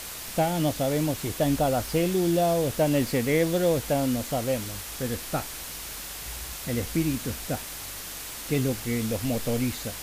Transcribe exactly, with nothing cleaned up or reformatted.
Está, no sabemos si está en cada célula o está en el cerebro, está, no sabemos, pero está. El espíritu está, que es lo que los motoriza.